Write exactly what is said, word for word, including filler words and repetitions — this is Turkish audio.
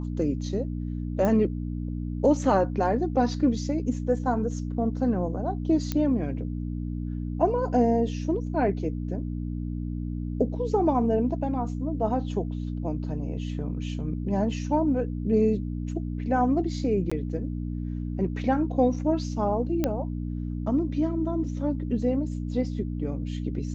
hafta içi. Yani o saatlerde başka bir şey istesem de spontane olarak yaşayamıyorum. Ama e, şunu fark ettim. Okul zamanlarımda ben aslında daha çok spontane yaşıyormuşum. Yani şu an böyle, e, çok planlı bir şeye girdim. Hani plan konfor sağlıyor ama bir yandan da sanki üzerime stres yüklüyormuş gibi